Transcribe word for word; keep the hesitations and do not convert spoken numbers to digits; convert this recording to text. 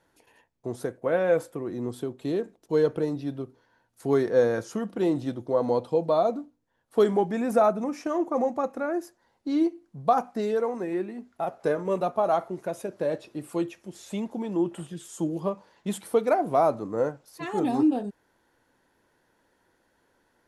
com sequestro e não sei o quê, foi apreendido, foi é, surpreendido com a moto roubada, foi imobilizado no chão com a mão para trás e bateram nele até mandar parar com o cacetete. E foi tipo cinco minutos de surra. Isso que foi gravado, né? Cinco Caramba! Minutos.